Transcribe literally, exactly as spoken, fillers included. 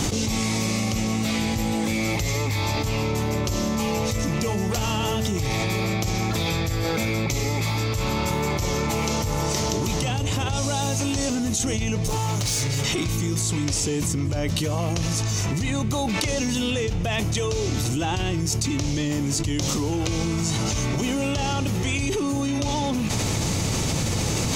Don't rock it. We got high-rise living in trailer parks, hayfield swing sets and backyards, real go-getters and laid-back Joes, lions, tin men and scarecrows. We're allowed to be who we want.